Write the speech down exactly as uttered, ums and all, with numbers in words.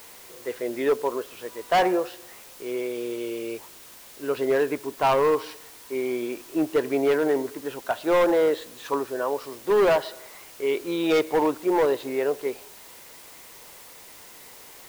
defendido por nuestros secretarios. Eh, los señores diputados eh, intervinieron en múltiples ocasiones, solucionamos sus dudas eh, y eh, por último decidieron que